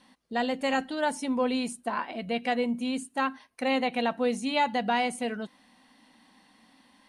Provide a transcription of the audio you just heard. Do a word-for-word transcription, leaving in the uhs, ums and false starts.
La letteratura simbolista e decadentista crede che la poesia debba essere uno